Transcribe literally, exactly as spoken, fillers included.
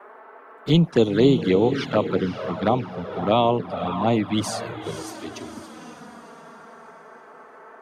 Interregio sta per ün program cultural mai vis sün quellas regiuns.